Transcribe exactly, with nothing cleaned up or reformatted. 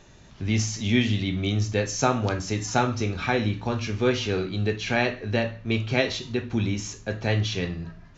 This usually means that someone said something highly controversial in the thread that may catch the police's attention.